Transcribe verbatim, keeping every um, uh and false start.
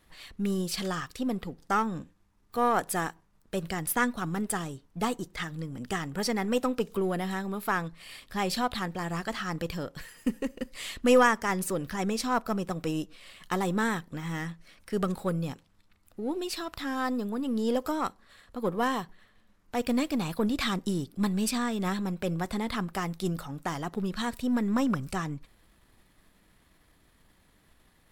มีฉลากที่มันถูกต้องก็จะเป็นการสร้างความมั่นใจได้อีกทางหนึ่งเหมือนกันเพราะฉะนั้นไม่ต้องไปกลัวนะคะคุณผู้ฟังใครชอบทานปลาร้าก็ทานไปเถอะ ไม่ว่ากันส่วนใครไม่ชอบก็ไม่ต้องไปอะไรมากนะคะคือบางคนเนี่ยอู้ไม่ชอบทานอย่างงั้นอย่างนี้แล้วก็ปรากฏว่าไปกันแน่กันไหนคนที่ทานอีกมันไม่ใช่นะมันเป็นวัฒนธรรมการกินของแต่ละภูมิภาคที่มันไม่เหมือนกัน